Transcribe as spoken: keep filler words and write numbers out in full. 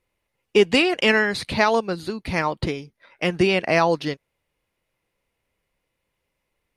It then enters Kalamazoo County and then Elgin.